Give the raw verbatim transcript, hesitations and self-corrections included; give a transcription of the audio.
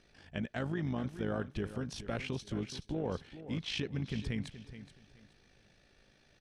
And every month there are different specials to explore. Each shipment contains